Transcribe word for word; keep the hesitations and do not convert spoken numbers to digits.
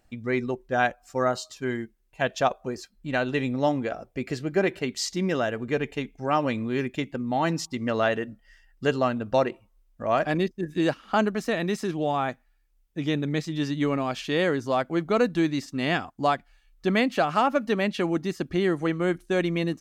re-looked at for us to catch up with, you know, living longer, because we've got to keep stimulated. We've got to keep growing. We've got to keep the mind stimulated, let alone the body, right? And this is one hundred percent. And this is why, again, the messages that you and I share is like, we've got to do this now. Like dementia, half of dementia would disappear if we moved thirty minutes